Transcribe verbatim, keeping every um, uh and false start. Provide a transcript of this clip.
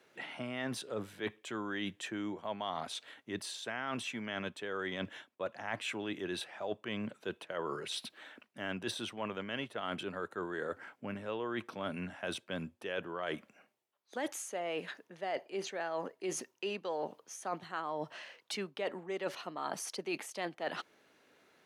hands of victory to Hamas. It sounds humanitarian, but actually it is helping the terrorists. And this is one of the many times in her career when Hillary Clinton has been dead right. Let's say that Israel is able somehow to get rid of Hamas to the extent that